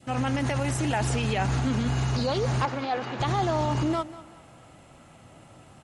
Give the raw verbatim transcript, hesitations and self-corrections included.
Normalmente voy sin la silla. Uh-huh. ¿Y hoy has venido al hospital o...? No, no.